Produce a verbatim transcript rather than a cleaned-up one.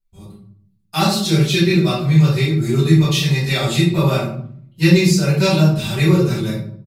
आज चर्चेतील बातमीमध्ये विरोधी पक्षनेते अजित पवार यांनी सरकारला धारेवर धरलंय।